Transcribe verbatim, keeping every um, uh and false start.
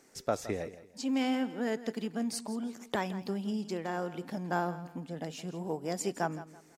ਇਸ ਪਾਸੇ ਆਏ? ਜੀ ਮੈਂ ਤਕਰੀਬਨ ਸਕੂਲ ਟਾਈਮ ਤੋਂ ਹੀ ਜਿਹੜਾ ਉਹ ਲਿਖਣ ਦਾ ਜਿਹੜਾ ਸ਼ੁਰੂ ਹੋ ਗਿਆ ਸੀ ਕੰਮ,